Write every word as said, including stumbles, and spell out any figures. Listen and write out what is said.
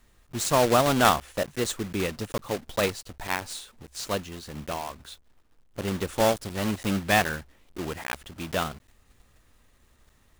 We saw well enough that this would be a difficult place to pass with sledges and dogs, but in default of anything better, it would have to be done.